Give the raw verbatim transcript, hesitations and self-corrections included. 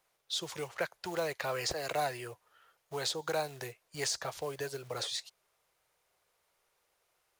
Sufrió fractura de cabeza de radio, hueso grande y escafoides del brazo izquierdo.